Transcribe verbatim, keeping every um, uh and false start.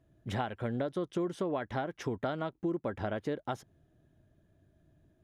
झारखंडाचो चडसो वाठार छोटा नागपूर पठाराचेर आसा.